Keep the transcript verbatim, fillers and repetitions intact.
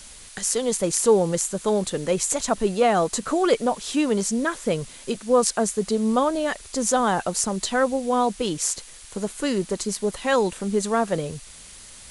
As soon as they saw Mister Thornton, they set up a yell. To call it not human is nothing. It was as the demoniac desire of some terrible wild beast for the food that is withheld from his ravening.